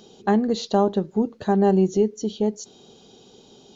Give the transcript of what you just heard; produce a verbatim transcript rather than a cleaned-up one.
Angestaute Wut kanalisiert sich jetzt